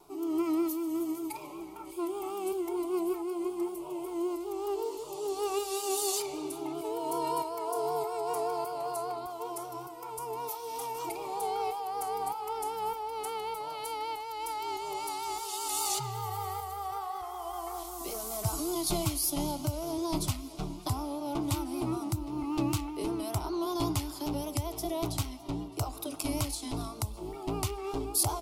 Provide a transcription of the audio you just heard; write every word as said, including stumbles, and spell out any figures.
Bilmirəm necə hissəyə bölünəcəm, nə olur mən iman. Bilmirəm mənə nə xəbər gətirəcək, yoxdur ki heç inanım.